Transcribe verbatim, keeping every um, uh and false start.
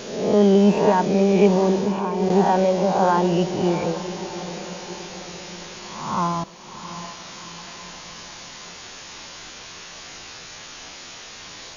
Lease के आपने मुझे बोल हाँ गीता मेरे से सवाल भी किए थे। हाँ